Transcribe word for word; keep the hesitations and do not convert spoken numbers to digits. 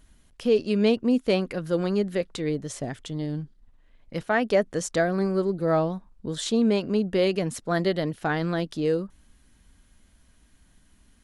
Kate, you make me think of the winged victory this afternoon. If I get this darling little girl, will she make me big and splendid and fine like you?